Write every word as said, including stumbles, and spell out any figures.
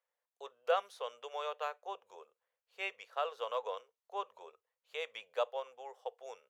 উদ্দাম চন্দুময়তা ক'ত গ'ল? সেই বিশাল জনগণ ক'ত গ'ল? সেই বিজ্ঞাপনবোৰ সপোন।